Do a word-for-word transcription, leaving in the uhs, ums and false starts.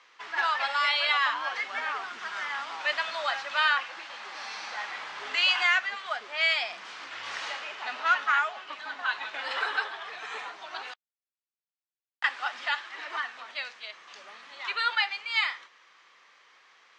จบอะไรอ่ะเป็นตำรวจใช่ป่ะดีนะเป็นตำรวจเท่แต่พ่อเขาผ่านก่อนใช่ไหมผ่านก่อนโอเคโอเคพี่เพิ่งไปไหมเนี่ย